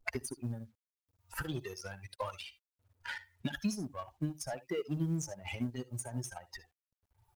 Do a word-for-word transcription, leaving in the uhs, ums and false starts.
zu ihnen: Friede sei mit euch. Nach diesen Worten zeigte er ihnen seine Hände und seine Seite.